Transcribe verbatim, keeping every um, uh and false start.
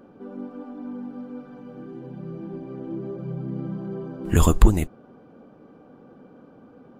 Le repos n'est